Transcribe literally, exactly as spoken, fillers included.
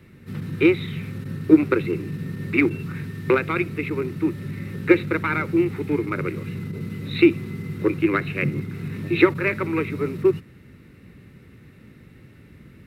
És un present, viu, platòric de joventut, que es prepara un futur meravellós. Sí, continuà Schenck, jo crec en la joventut